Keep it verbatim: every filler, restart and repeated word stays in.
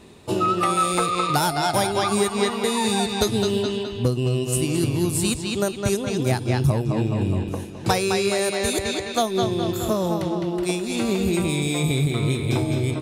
đàn quanh yên yên đi tưng bừng xiu rít tiếng nhạc hồng bay tít tông không nghĩ